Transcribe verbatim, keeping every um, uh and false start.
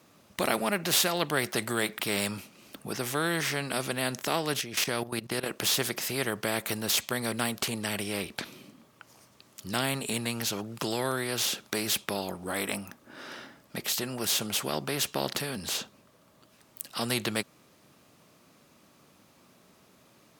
But I wanted to celebrate the great game with a version of an anthology show we did at Pacific Theater back in the spring of nineteen ninety-eight. Nine innings of glorious baseball writing, mixed in with some swell baseball tunes. I'll need to make